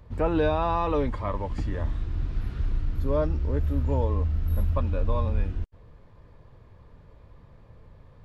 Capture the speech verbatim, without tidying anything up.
Kala lo yang karbok sia. Cuan way to goal kan pandai doang ni.